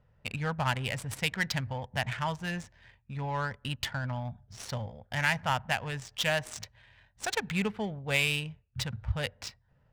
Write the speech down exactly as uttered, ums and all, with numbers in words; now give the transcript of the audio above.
your body as a sacred temple that houses your eternal soul. And I thought that was just such a beautiful way to put